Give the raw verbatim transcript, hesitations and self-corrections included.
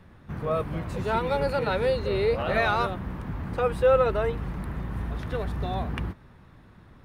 와 물치. 이제 한강에선 라면이지. 아, 야, 참 시원하다잉. 아, 진짜 맛있다.